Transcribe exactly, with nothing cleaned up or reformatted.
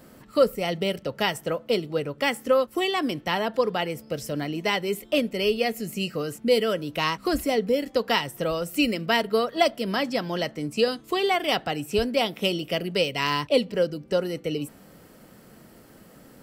José Alberto Castro, el Güero Castro, fue lamentada por varias personalidades, entre ellas sus hijos, Verónica, José Alberto Castro. Sin embargo, la que más llamó la atención fue la reaparición de Angélica Rivera, el productor de televisión.